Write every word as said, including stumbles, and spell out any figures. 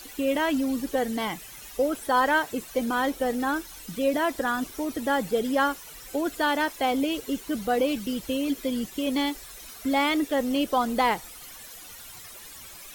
केह्ड़ा यूज करना ऐ, ओह् सारा इस्तेमाल करना। जेह्ड़ा ट्रांसपोर्ट दा जरिया ओह् सारा पैह्‌ले इक बड़े डिटेल तरीके नै प्लैन करने पौंदा ऐ।